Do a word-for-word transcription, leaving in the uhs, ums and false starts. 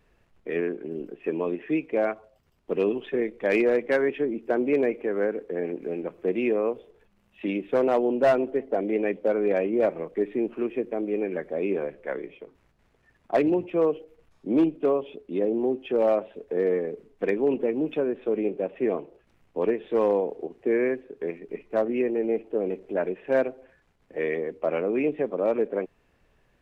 el, se modifica, produce caída de cabello, y también hay que ver en, en los periodos, si son abundantes también hay pérdida de hierro, que eso influye también en la caída del cabello. Hay muchos mitos y hay muchas eh, preguntas, hay mucha desorientación. Por eso ustedes eh, está bien en esto, en esclarecer eh, para la audiencia, para darle tranquilidad